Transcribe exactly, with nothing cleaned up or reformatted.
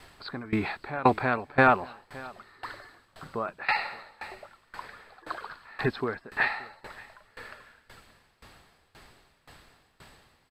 it's going to be paddle, paddle, paddle, but it's worth it.